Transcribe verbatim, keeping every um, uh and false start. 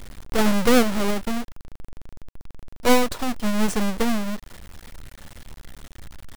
Down there, however, all talking was in vain.